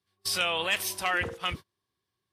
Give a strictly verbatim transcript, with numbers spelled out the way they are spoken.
So let's start pumping.